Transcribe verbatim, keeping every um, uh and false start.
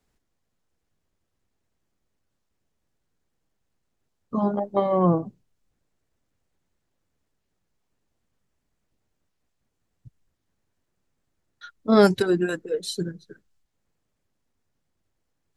哦，嗯，对对对，是的，是的。